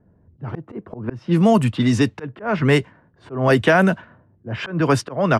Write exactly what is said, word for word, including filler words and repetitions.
d'arrêter progressivement d'utiliser de tels cages, mais selon I C A N, la chaîne de restaurants n'a